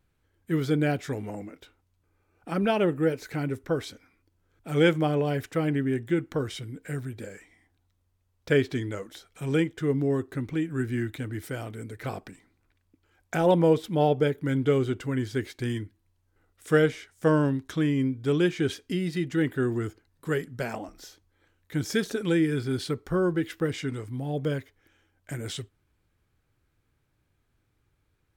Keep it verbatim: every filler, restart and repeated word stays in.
It was a natural moment. I'm not a regrets kind of person. I live my life trying to be a good person every day. Tasting notes. A link to a more complete review can be found in the copy. Alamos Malbec Mendoza twenty sixteen. Fresh, firm, clean, delicious, easy drinker with great balance. Consistently is a superb expression of Malbec and a